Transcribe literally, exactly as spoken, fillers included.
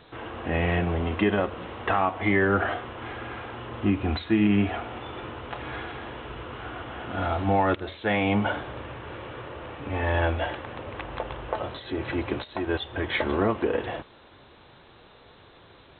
And when you get up top here, you can see uh, more of the same. And let's see if you can see this picture real good.